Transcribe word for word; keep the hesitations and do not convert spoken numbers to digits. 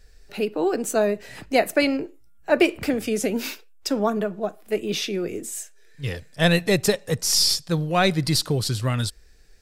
people. And so, yeah, it's been a bit confusing to wonder what the issue is. Yeah, and it, it's it's the way the discourse is run is